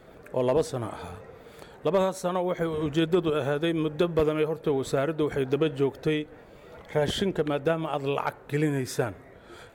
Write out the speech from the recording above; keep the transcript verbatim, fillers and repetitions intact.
oo laba sano ahaa labadaas sano waxay ujeedadu ahaaday muddo badan ay horta wasaaraddu waxay daba joogtay raashinka maadaama aad lacag gelinaysaan